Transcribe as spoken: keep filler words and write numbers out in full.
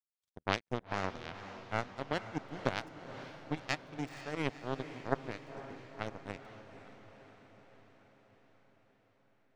the microbiome. Um, and when we do that, we actually save all the